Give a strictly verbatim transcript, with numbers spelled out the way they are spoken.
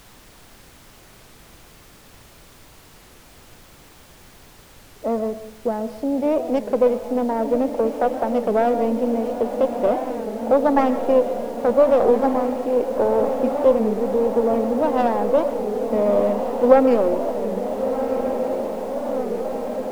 Evet, yani şimdi ne kadar içine malzeme koysak da ne kadar zenginleştirsek de o zamanki tadı ve o zamanki o hislerimizi, duygularımızı herhalde e, bulamıyoruz.